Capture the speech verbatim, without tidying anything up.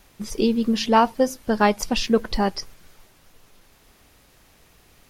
des ewigen Schlafes bereits verschluckt hat.